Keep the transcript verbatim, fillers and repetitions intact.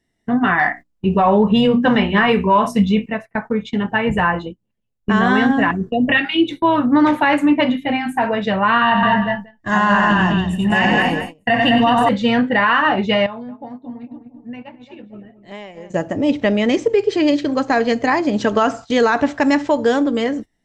no mar. Igual o rio também. Ah, eu gosto de ir para ficar curtindo a paisagem e não entrar. Ah, Então, para mim, tipo, não faz muita diferença água gelada, água ah, quente, mas é. para quem gosta de entrar, já é um ponto muito negativo, né? É, exatamente. Pra mim, eu nem sabia que tinha gente que não gostava de entrar, gente. Eu gosto de ir lá pra ficar me afogando mesmo.